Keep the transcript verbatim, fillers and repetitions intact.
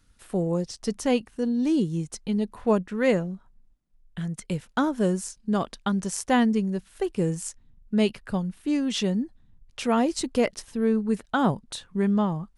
forward to take the lead in a quadrille, and if others, not understanding the figures, make confusion, try to get through without remark.